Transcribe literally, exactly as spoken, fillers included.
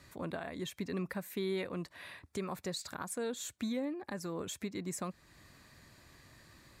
Und äh, ihr spielt in einem Café und dem auf der Straße spielen. Also spielt ihr die Songs